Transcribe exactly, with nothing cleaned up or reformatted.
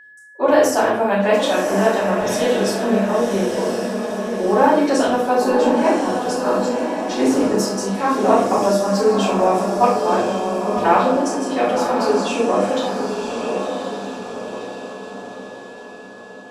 Oder ist da einfach ein Rechtschreibfehler, der mal passiert ist und nie korrigiert wurde? Oder liegt es an der französischen Herkunft des Namens? Schließlich bezieht sich Carlotte auf das französische Wort für Pottwal und Clara bezieht sich auf das französische Wort für Treppe.